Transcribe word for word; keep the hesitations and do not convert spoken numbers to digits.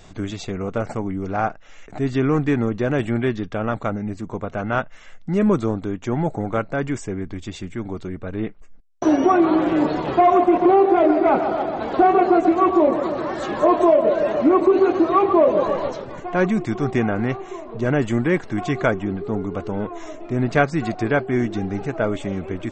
doji she roda sogu yula de jelonde no jana junre je talam kanu nizu ko patana nyemo zondo jomo kongar taju sebe doji she jungo to ibari sauti kuka ina chama cha oko oko yokuja oko taju tuton tenane jana junre tuche ka jun tongu baton ten chapsi jitera pe jinde cha tawo shin pe